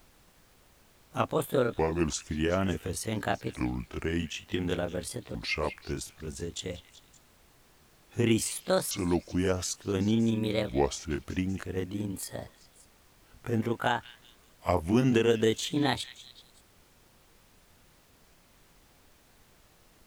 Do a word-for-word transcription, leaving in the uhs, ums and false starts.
Apostolul Pavel scria în Efeseni, capitolul trei, citim de la versetul șaptesprezece, Hristos să locuiască în inimile voastre prin credință, pentru ca, având rădăcina